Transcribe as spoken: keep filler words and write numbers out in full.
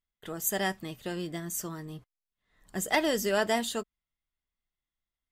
szeretnék röviden szólni. Az előző adások